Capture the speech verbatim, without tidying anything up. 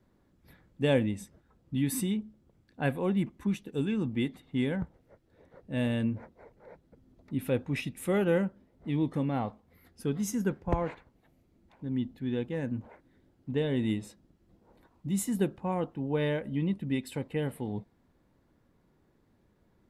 There it is. Do you see? I've already pushed a little bit here, and if I push it further, it will come out. So this is the part, let me do it again. There it is. This is the part where you need to be extra careful.